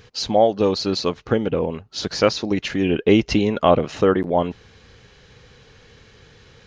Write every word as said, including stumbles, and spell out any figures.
Small doses of primidone successfully treated eighteen out of thirty-one